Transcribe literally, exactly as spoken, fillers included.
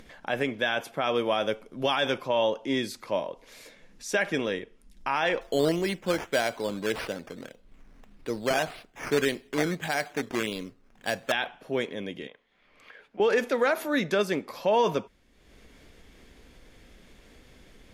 I think that's probably why the why the call is called. Secondly, I only push back on this sentiment. The ref shouldn't impact the game at that point in the game. Well, if the referee doesn't call the